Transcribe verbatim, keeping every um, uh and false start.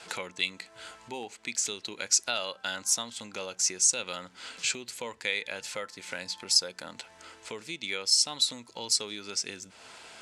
recording. Both Pixel two X L and Samsung Galaxy S seven shoot four K at thirty frames per second. For videos, Samsung also uses its